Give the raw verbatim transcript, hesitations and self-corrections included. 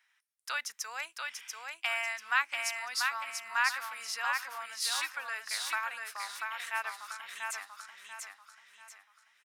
Toi te toi, toi te toi. En maak er iets moois van. Maak er voor jezelf gewoon een superleuke ervaring van. Ga ervan genieten.